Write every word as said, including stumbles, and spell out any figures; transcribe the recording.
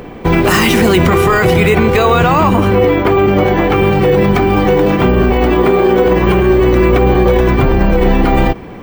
I'd really prefer if you didn't go at all.